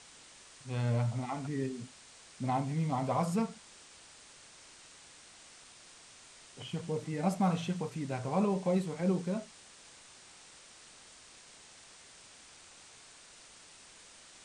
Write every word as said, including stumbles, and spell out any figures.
آه، من عندي من عند مين؟ من عند عزة. الشيخ وفيه، انا اسمع عن الشيخ وفيه ده، طب هل هو كويس وحلو كده؟